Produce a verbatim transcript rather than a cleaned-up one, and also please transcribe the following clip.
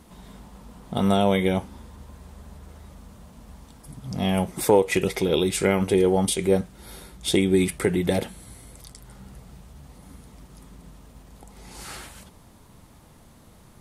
And there we go. Now, fortunately, at least round here, once again, C B's pretty dead.